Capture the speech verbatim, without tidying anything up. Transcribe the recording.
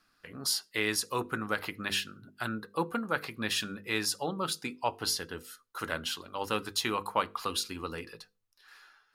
things is open recognition. And open recognition is almost the opposite of credentialing, although the two are quite closely related.